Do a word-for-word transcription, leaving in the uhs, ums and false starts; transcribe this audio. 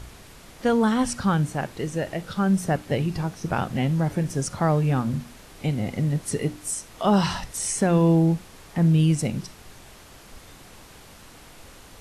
The last concept is a, a concept that he talks about and references Carl Jung in it, and it's it's oh, it's so amazing.